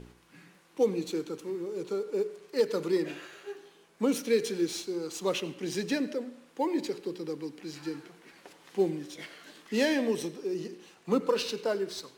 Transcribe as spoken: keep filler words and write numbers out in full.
Помните этот, это, это время. Мы встретились с вашим президентом. Помните, кто тогда был президентом? Помните. Я ему, мы просчитали все.